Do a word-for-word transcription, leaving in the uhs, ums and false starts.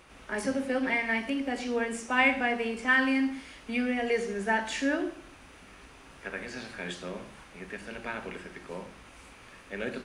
I saw the film and I think that you were inspired by the Italian neorealism. Is that true? Καταρχήν σας ευχαριστώ, γιατί αυτό είναι πάρα πολύ θετικό. Εννοείται